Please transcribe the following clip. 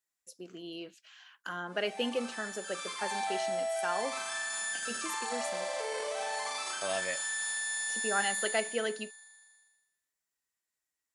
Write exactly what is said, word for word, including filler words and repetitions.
we leave. Um, but I think in terms of like the presentation itself, I think just be yourself. I love it. To be honest, like I feel like you